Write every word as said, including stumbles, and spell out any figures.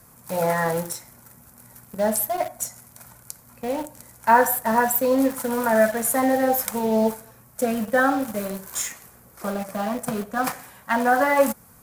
and that's it. Okay, I've, I have seen some of my representatives who tape them, they go like that and tape them. Another idea